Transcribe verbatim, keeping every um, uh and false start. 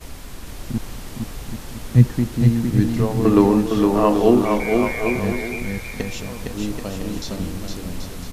Equity, withdrawal loans, loans, are all refinancing.